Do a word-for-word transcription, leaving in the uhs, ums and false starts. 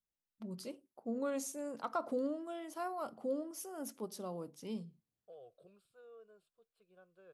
뭐지? 공을 쓴, 아까 공을 사용한, 공 쓰는 스포츠라고 했지. 어, 공 쓰는 스포츠긴 한데